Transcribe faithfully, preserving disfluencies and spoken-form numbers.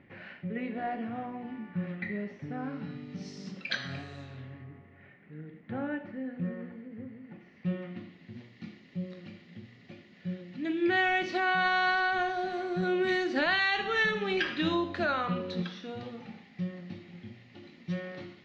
Leave at home your sons and your daughters. The merry time is had when we do come to shore.